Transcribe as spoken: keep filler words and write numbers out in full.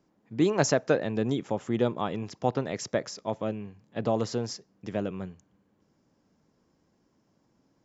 being accepted and the need for freedom are important aspects of an adolescent's development